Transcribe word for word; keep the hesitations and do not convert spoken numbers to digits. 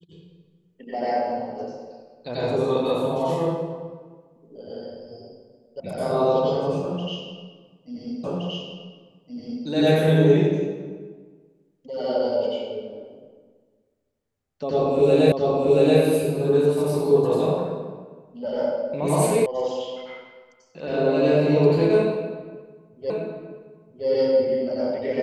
ثلاثة تلاتة ألفين وعشرة. أربعتاشر خمستاشر. لاعب في ريال مدريد. طب لاعب طب لاعب في الدوريات الخمسة الكبرى صح؟ مصري. آه، لاعب هنا وكده.